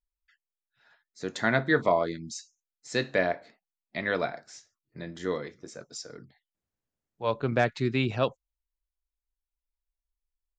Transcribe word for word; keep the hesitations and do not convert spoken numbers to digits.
So turn up your volumes, sit back, and relax, and enjoy this episode. Welcome back to the Help